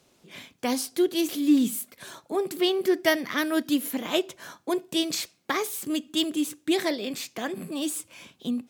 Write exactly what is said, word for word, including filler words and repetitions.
dass du das liest. Und wenn du dann auch noch die Freude und den Spaß, mit dem das Bücherl entstanden ist, in